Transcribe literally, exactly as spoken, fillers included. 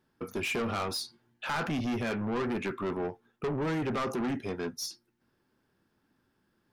of the show house, happy he had mortgage approval, but worried about the repayments.